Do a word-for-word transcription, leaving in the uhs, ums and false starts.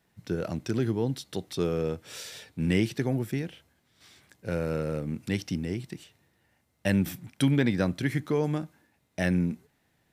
de Antillen gewoond tot uh, negentig ongeveer. Uh, negentien negentig. En toen ben ik dan teruggekomen en